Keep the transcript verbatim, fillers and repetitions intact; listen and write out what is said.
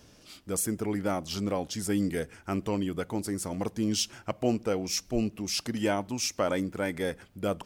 Da Centralidade General de Chisainga, António da Conceição Martins aponta os pontos criados para a entrega da